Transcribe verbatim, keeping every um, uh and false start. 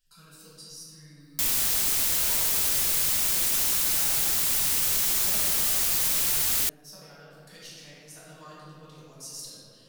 kind of filters through. Something I learned from coaching training is that the mind and the body are one system.